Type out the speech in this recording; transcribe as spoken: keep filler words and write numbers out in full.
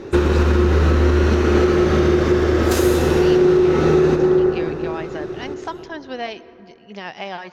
Keep your, your eyes open. And sometimes with a, you know, A I